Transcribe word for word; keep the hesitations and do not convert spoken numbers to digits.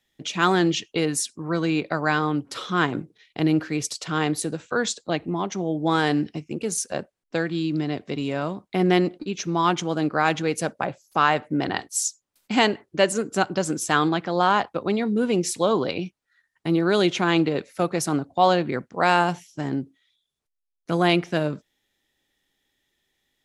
The challenge is really around time and increased time. So the first, like module one, I think is a thirty minute video. And then each module then graduates up by five minutes. And that doesn't, doesn't sound like a lot, but when you're moving slowly and you're really trying to focus on the quality of your breath and the length of